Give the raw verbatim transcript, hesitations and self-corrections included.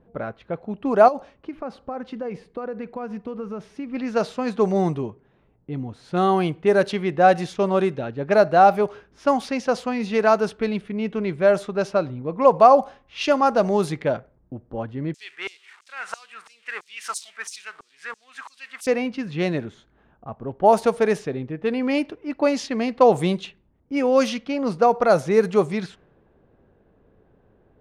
prática cultural que faz parte da história de quase todas as civilizações do mundo. Emoção, interatividade e sonoridade agradável são sensações geradas pelo infinito universo dessa língua global chamada música. O Pod M P B traz áudios de entrevistas com pesquisadores e músicos de diferentes gêneros. A proposta é oferecer entretenimento e conhecimento ao ouvinte. E hoje quem nos dá o prazer de ouvir